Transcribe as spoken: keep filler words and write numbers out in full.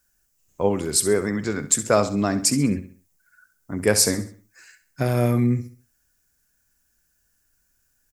How old is this? I think we did it in two thousand nineteen, I'm guessing. Um,